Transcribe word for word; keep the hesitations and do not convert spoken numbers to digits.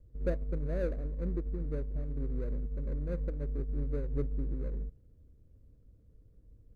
question word, and in between there can be rearrangements, and most of the cases there would be rearrangements.